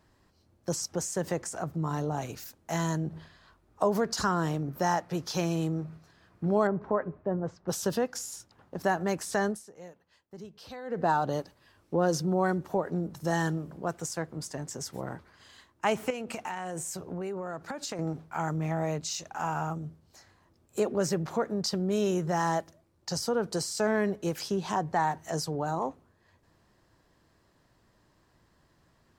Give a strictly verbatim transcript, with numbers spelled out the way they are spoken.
the specifics of my life. And over time, that became more important than the specifics, if that makes sense. It, that he cared about it was more important than what the circumstances were. I think as we were approaching our marriage, um, it was important to me that to sort of discern if he had that as well.